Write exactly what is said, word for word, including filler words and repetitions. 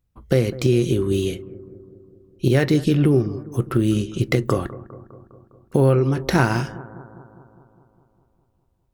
pe tye i wiye. Yadi ki lum otwi ite got. Pol matar